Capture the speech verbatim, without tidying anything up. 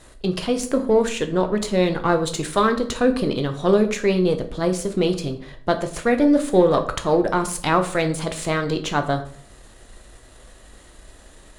In case the horse should not return, I was to find a token in a hollow tree near the place of meeting, but the thread in the forelock told us our friends had found each other.